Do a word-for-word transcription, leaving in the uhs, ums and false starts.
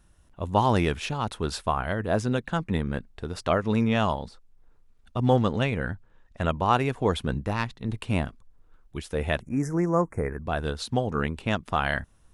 A volley of shots was fired as an accompaniment to the startling yells. A moment later, and a body of horsemen dashed into camp, which they had easily located by the smoldering campfire.